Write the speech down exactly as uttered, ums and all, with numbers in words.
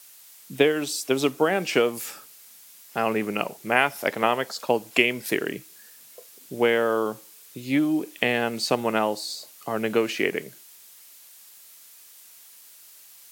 there's there's a branch of, I don't even know, math, economics called game theory, where you and someone else are negotiating.